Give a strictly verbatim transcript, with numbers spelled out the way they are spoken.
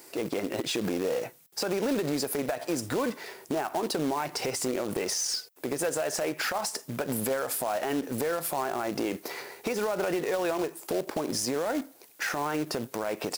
again, it should be there. So the limited user feedback is good. Now, onto my testing of this. Because as I say, trust but verify, and verify I did. Here's a ride that I did early on with four point oh, trying to break it.